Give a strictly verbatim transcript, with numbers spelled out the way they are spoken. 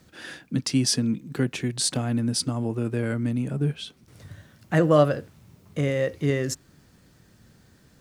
Matisse and Gertrude Stein in this novel, though there are many others. I love it. It is